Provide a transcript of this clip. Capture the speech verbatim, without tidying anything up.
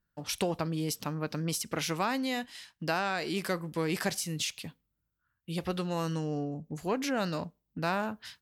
что там есть там в этом месте проживания, да, и как бы и картиночки. И я подумала, ну, вот же оно, да,